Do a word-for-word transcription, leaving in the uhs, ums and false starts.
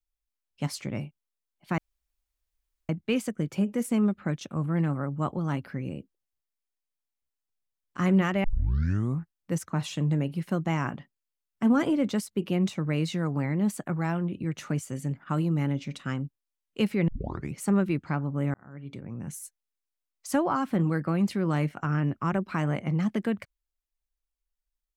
yesterday. If I, I basically take the same approach over and over, what will I create? I'm not asking you this question to make you feel bad. I want you to just begin to raise your awareness around your choices and how you manage your time. If you're not, some of you probably are already doing this. So often we're going through life on autopilot and not the good